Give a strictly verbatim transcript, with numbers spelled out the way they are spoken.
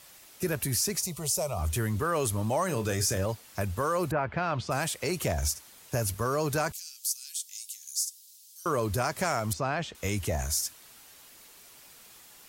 Get up to sixty percent off during Burrow's Memorial Day sale at burrow.com slash ACAST. That's burrow.com slash ACAST. burrow.com slash ACAST.